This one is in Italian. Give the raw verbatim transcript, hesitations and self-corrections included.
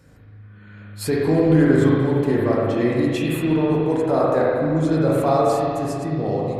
Secondo i resoconti evangelici furono portate accuse da falsi testimoni